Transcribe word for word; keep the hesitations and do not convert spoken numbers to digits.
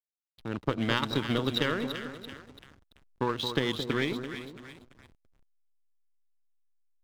I'm going to put massive military for stage three.